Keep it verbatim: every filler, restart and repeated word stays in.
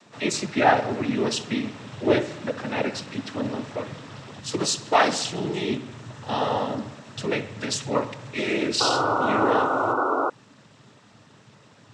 A C P I over U S B with the Kinetix P twenty-one forty. So the splice you'll need um, to make this work is your